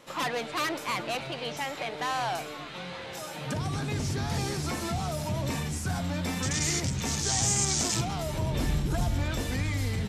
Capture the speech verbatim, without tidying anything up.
Convention and Exhibition Center